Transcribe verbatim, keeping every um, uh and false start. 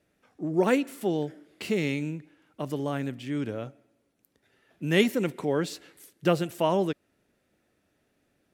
rightful king of the line of Judah. Nathan, of course, doesn't follow the